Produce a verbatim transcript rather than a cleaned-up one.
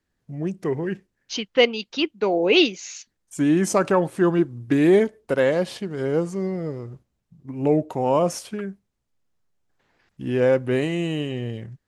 Muito ruim. Titanic dois? Sim, só que é um filme B, trash mesmo, low cost, e é bem.